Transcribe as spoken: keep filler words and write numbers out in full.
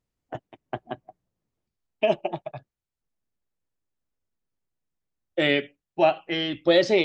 Eh, pua- eh, puede ser,